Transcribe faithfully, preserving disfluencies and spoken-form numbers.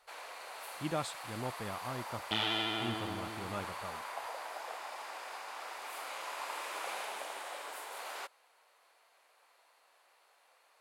Hidas ja nopea aika, informaation aikataulu.